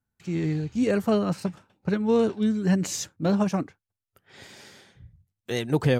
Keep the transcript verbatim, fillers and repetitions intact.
give, give Alfred, og så på den måde udvide hans madhorisont? Øh, nu kan jeg